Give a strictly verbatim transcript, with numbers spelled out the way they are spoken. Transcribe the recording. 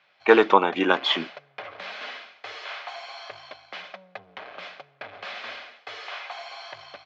Quel est ton avis là-dessus?